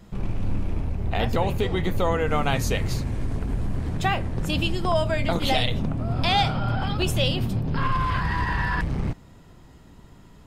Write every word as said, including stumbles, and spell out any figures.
I don't think cool. we can throw it at oh nine six. Try. See if you could go over and just okay. be like, eh, we saved.